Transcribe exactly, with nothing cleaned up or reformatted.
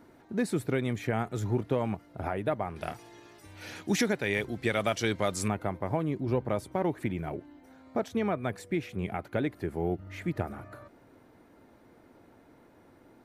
dy sustreniem się z hurtom Hajda Banda. Usio heteje u pieradaczy pod znakam pachoni už opraz paru chwilinał. Pacz nie ma jednak z pieśni ad kolektywu Świtanak.